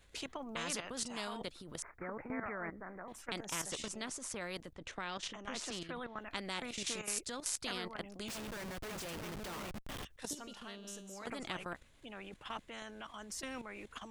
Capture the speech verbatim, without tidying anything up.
People made as it, it was known that he was still injured, and as it was necessary that the trial should and proceed, really and that he should still stand at least for another day in the dock. Because sometimes it's more than like, ever, you know, you pop in on Zoom or you come